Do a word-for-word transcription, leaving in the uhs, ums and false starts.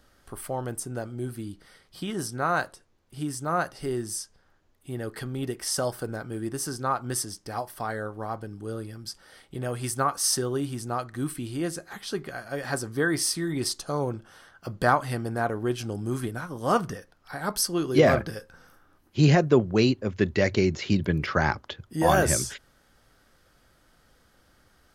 performance in that movie. He is not, he's not his, you know, comedic self in that movie. This is not Missus Doubtfire, Robin Williams. You know, he's not silly. He's not goofy. He is actually has a very serious tone about him in that original movie. And I loved it. I absolutely yeah. loved it. He had the weight of the decades he'd been trapped yes. on him.